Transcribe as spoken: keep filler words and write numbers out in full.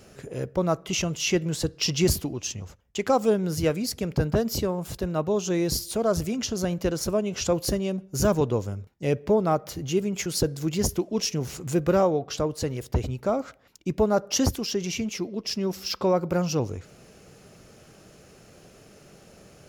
ponad tysiąc siedemset trzydzieści uczniów. Ciekawym zjawiskiem, tendencją w tym naborze jest coraz większe zainteresowanie kształceniem zawodowym. Ponad dziewięćset dwadzieścia uczniów wybrało kształcenie w technikach i ponad trzysta sześćdziesiąt uczniów w szkołach branżowych.